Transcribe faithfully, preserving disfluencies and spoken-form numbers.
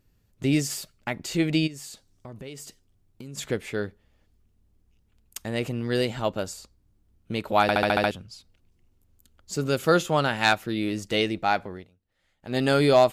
These activities are based in Scripture, and they can really help us make wise decisions. So the first one I have for you is daily Bible reading. And I know you all